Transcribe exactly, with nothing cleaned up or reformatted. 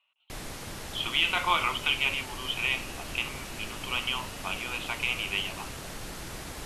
Zubietako erraustegiari buruz ere azken minuturaino balio dezakeen ideia da.